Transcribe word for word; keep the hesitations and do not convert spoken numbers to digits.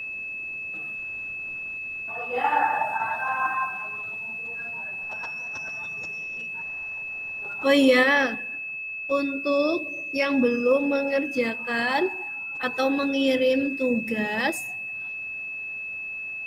Oh iya, untuk yang belum mengerjakan atau mengirim tugas,